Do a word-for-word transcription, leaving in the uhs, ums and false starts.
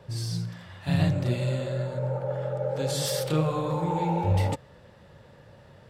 And in the story